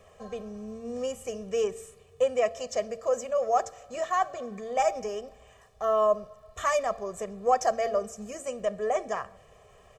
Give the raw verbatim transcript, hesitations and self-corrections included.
been missing this in their kitchen, because you know what? You have been blending um, pineapples and watermelons using the blender.